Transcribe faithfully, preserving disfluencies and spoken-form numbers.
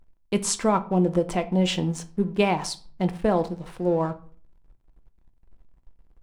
It struck one of the technicians, who gasped and fell to the floor.